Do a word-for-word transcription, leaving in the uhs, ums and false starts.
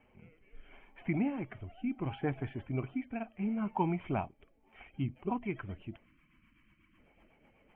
Στη νέα εκδοχή προσέθεσε στην ορχήστρα ένα ακόμη φλάουτ. Η πρώτη εκδοχή του